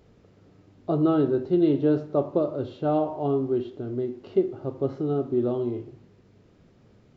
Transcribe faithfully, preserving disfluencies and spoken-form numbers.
annoyed the teenager stomped a shelf on which the maid kept her personal belonging